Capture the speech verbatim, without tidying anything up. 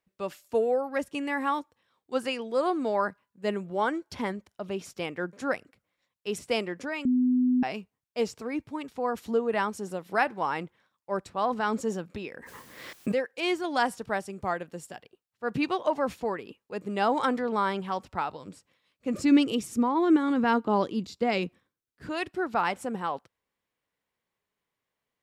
before risking their health was a little more than one-tenth of a standard drink. A standard drink is three point four fluid ounces of red wine or twelve ounces of beer. There is a less depressing part of the study. For people over forty with no underlying health problems, consuming a small amount of alcohol each day could provide some health